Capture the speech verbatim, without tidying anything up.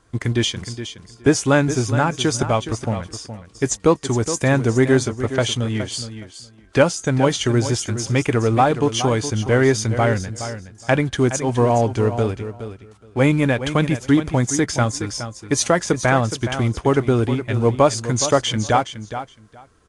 conditions. conditions. This lens is not just about performance. It's built to withstand the rigors of professional use. Dust and moisture resistance make it a reliable choice in various environments, adding to its overall durability. Weighing in at twenty-three point six ounces, it strikes a balance between portability and robust construction.